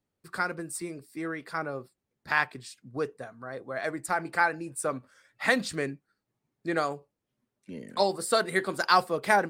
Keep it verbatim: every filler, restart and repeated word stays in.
we've kind of been seeing Theory kind of packaged with them, right? Where every time he kind of needs some henchmen, you know, yeah. all of a sudden here comes the Alpha Academy